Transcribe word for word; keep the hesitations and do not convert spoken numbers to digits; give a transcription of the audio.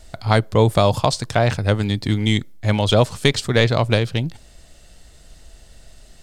high-profile gasten krijgen. Dat hebben we natuurlijk nu helemaal zelf gefixt voor deze aflevering.